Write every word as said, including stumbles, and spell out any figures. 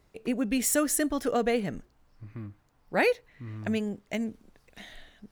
it would be so simple to obey him. Mm-hmm. Right? Mm-hmm. I mean, and